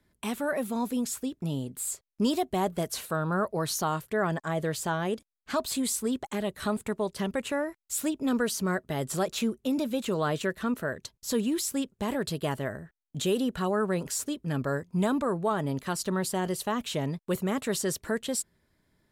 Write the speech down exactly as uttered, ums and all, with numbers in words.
Ever-evolving sleep needs. Need a bed that's firmer or softer on either side? Helps you sleep at a comfortable temperature? Sleep Number Smart Beds let you individualize your comfort, so you sleep better together. J D Power ranks Sleep Number number one in customer satisfaction with mattresses purchased